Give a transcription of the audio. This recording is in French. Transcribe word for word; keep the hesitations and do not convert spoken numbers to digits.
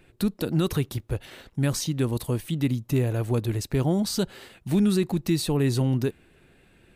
toute notre équipe. Merci de votre fidélité à la Voix de l'Espérance. Vous nous écoutez sur les ondes